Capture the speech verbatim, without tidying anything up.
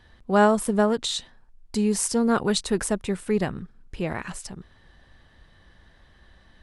"Well, Savelich, do you still not wish to accept your freedom?" Pierre asked him.